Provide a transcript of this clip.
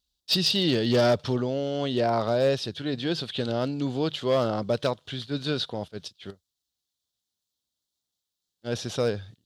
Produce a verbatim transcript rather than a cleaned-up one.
Si, si, il y a Apollon, il y a Arès, il y a tous les dieux, sauf qu'il y en a un de nouveau, tu vois, un bâtard de plus de Zeus, quoi, en fait, si tu veux. Ouais, c'est ça.